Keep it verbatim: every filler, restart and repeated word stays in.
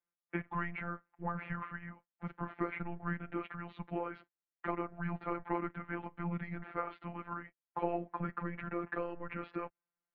At Grainger, we're here for you, with professional-grade industrial supplies. Count on real-time product availability and fast delivery. Call click grainger dot com or just up.